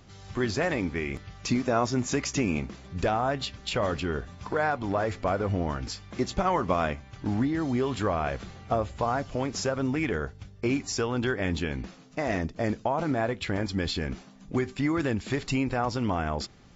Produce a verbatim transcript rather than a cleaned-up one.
Presenting the two thousand sixteen Dodge Charger. Grab life by the horns. It's powered by rear-wheel drive, a five point seven liter, eight-cylinder engine, and an automatic transmission. With fewer than fifteen thousand miles,